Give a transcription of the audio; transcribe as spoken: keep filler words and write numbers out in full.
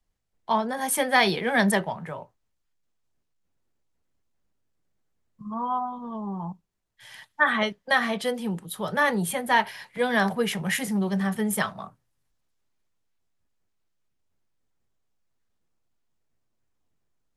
哦，那他现在也仍然在广州。哦，那还那还真挺不错。那你现在仍然会什么事情都跟他分享吗？